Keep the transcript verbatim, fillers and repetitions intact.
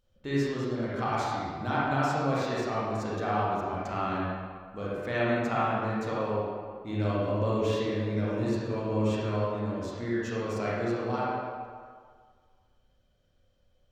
this was going to cost you. Not not so much just um, it's a job, it's my time, but family time, mental, you know, emotion, you know, physical, emotional, you know, spiritual. It's like there's a lot